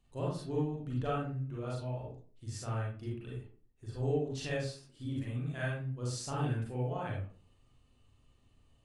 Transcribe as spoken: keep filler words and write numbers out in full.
God's will be done to us all. He sighed deeply, his whole chest heaving, and was silent for a while.